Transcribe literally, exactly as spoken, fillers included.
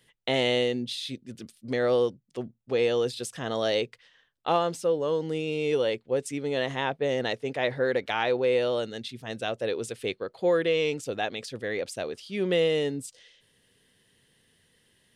And she, Meryl, the whale, is just kind of like, oh, I'm so lonely. Like, what's even going to happen? I think I heard a guy whale. And then she finds out that it was a fake recording. So that makes her very upset with humans.